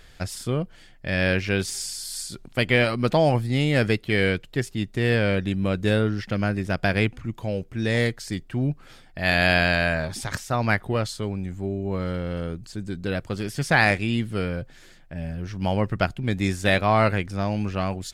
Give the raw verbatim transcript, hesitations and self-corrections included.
à ça. Euh, je Fait que, mettons, on revient avec euh, tout ce qui était euh, les modèles, justement, des appareils plus complexes et tout. Euh, ça ressemble à quoi, ça, au niveau euh, de, de la production? Est-ce que ça arrive, euh, euh, je m'en vais un peu partout, mais des erreurs, exemple, genre, où